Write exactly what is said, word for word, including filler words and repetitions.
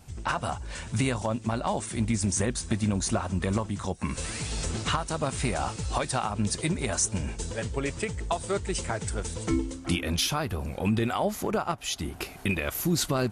Aber wer räumt mal auf in diesem Selbstbedienungsladen der Lobbygruppen? Hart aber fair, heute Abend im Ersten. Wenn Politik auf Wirklichkeit trifft. Die Entscheidung um den Auf- oder Abstieg in der Fußball